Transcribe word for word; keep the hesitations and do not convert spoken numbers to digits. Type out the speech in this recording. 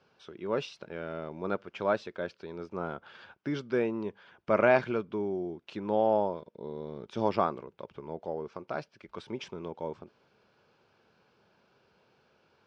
І ось е, у мене почалася якась, я не знаю, тиждень перегляду кіно е, цього жанру, тобто наукової фантастики, космічної наукової фантастики.